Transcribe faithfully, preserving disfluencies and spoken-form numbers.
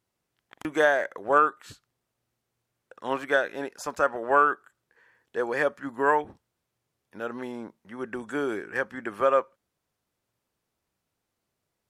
you got works, as long as you got any some type of work that will help you grow, you know what I mean, you would do good. Help you develop